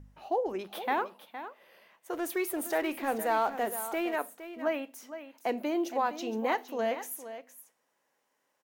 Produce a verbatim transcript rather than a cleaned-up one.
Holy cow. Holy cow. So this recent so this study recent comes study out comes that out staying that up staying late, late and binge watching Netflix, Netflix